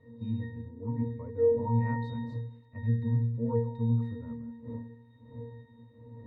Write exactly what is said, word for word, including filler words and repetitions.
He had been worried by their long absence, and had gone forth to look for them.